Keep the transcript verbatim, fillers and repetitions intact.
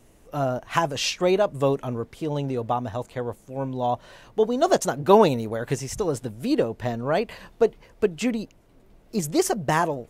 Uh, have a straight-up vote on repealing the Obama healthcare reform law. Well, we know that's not going anywhere because he still has the veto pen, right? But, but Judy, is this a battle